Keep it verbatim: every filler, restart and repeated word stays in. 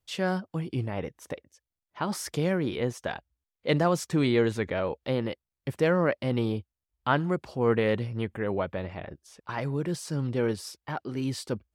Russia or United States? How scary is that? And that was two years ago. And if there are any unreported nuclear weapon heads, I would assume there is at least a